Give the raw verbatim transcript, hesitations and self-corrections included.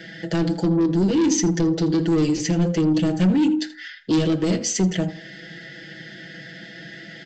tratado como doença, então toda doença ela tem um tratamento e ela deve ser tratada.